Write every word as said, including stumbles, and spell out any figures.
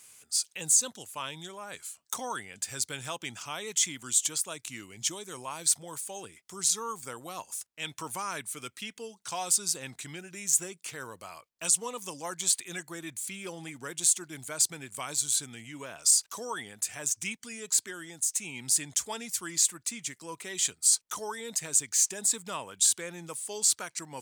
and simplifying your life. Corient has been helping high achievers just like you enjoy their lives more fully, preserve their wealth, and provide for the people, causes, and communities they care about. As one of the largest integrated fee-only registered investment advisors in the U S, Corient has deeply experienced teams in twenty-three strategic locations. Corient has extensive knowledge spanning the full spectrum of